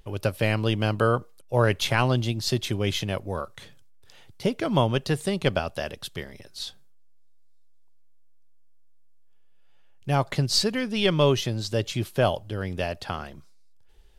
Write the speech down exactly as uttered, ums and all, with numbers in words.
with a family member, or a challenging situation at work. Take a moment to think about that experience. Now consider the emotions that you felt during that time.